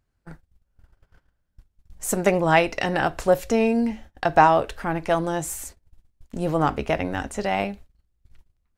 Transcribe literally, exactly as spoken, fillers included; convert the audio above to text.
something light and uplifting about chronic illness, you will not be getting that today.